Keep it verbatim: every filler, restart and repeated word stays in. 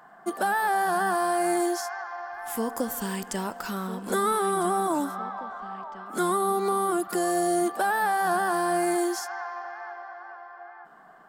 Vocalfy dot com. No, no more goodbyes.